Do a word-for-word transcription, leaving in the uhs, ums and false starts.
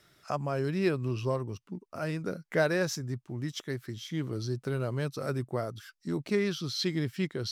A maioria dos órgãos ainda carece de políticas efetivas e treinamentos adequados. E o que isso significa?